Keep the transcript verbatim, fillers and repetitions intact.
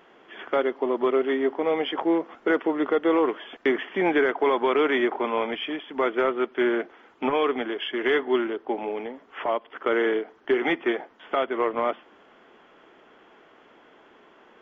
intensificarea colaborării economice cu Republica Belarus. Extinderea colaborării economice se bazează pe normele și regulile comune, fapt care permite statelor noastre